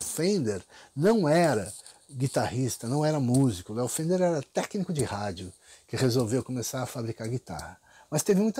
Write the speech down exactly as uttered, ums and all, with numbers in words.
Fender não era guitarrista, não era músico. O Léo Fender era técnico de rádio que resolveu começar a fabricar guitarra. Mas teve muita